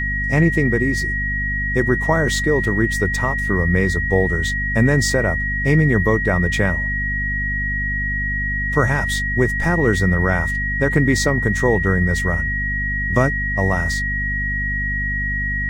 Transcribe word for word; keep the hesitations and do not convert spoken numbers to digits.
Anything but easy. It requires skill to reach the top through a maze of boulders, and then set up, aiming your boat down the channel. Perhaps, with paddlers in the raft, there can be some control during this run. But, alas,